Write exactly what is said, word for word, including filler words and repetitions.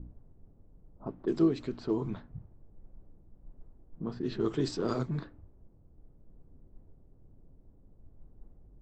Habt ihr durchgezogen. Muss ich wirklich sagen.